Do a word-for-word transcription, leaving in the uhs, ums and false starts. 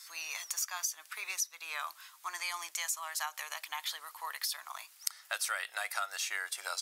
We had discussed in a previous video, one of the only D S L Rs out there that can actually record externally. That's right. Nikon this year, two thousand